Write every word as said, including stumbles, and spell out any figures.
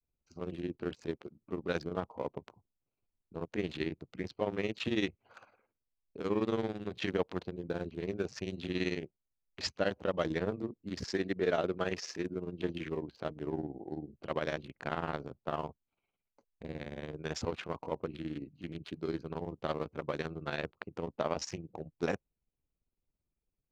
Longe de torcer pro pro Brasil na Copa, pô. Não tem jeito. Principalmente, eu não não tive a oportunidade ainda, assim, de estar trabalhando e ser liberado mais cedo no dia de jogo, sabe, ou ou trabalhar de casa, tal. Eh, nessa última Copa de de vinte e dois eu não estava trabalhando na época, então eu estava, assim, comple